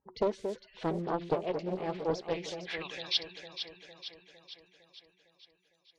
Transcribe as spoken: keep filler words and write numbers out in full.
Test fanden auf der Eglin Air Force Base statt.